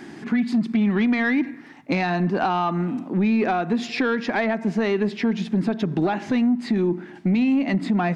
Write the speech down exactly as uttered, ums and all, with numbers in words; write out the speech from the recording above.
preached since being remarried, and um, we, uh, this church, I have to say, this church has been such a blessing to me and to my